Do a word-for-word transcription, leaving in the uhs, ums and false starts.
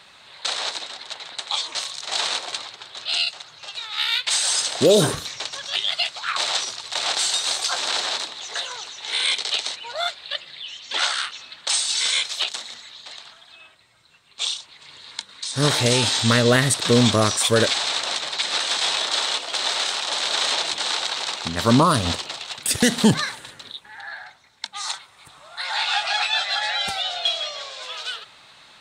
Whoa. Okay, my last boombox for the... Never mind.